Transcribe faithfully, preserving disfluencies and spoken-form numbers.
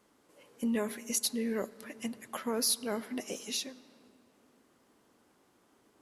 In northeastern Europe and across northern Asia.